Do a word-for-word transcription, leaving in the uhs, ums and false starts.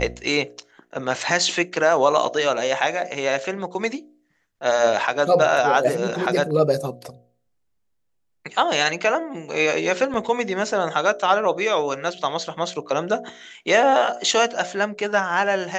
ايه، ما فيهاش فكره ولا قضيه ولا اي حاجه، هي فيلم كوميدي. آه حاجات هبط بقى يعني، عاد الكوميديا حاجات. كلها بقت هابطة. اه يعني كلام، يا يا فيلم كوميدي مثلا حاجات علي ربيع والناس بتاع مسرح مصر والكلام ده، يا شويه افلام كده على